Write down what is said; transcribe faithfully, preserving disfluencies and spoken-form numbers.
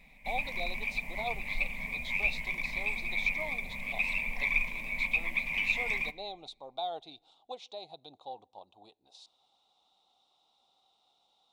All the delegates, without exception, expressed themselves in the strongest possible heterogeneous terms concerning the nameless barbarity which they had been called upon to witness.